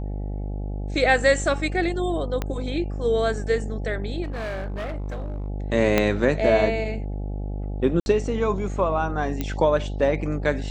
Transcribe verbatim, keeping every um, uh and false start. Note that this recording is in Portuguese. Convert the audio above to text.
Às vezes só fica ali no, no currículo, ou às vezes não termina, né? Então. É verdade. É... Eu não sei se você já ouviu falar nas escolas técnicas